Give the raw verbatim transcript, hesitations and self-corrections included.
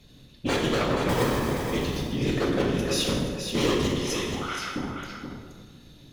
La vibration est utilisée comme validation sur la divisée.